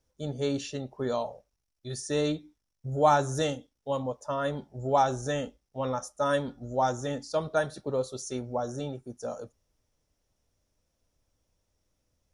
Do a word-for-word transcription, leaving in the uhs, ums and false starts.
in Haitian Creole. You say voisin. One more time, voisin. One last time, voisin. Sometimes you could also say voisine if it's a if